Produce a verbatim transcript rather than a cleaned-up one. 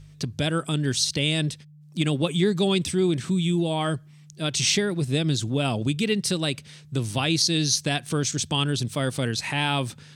to better understand, you know, what you're going through and who you are, uh, to share it with them as well. We get into like the vices that first responders and firefighters have,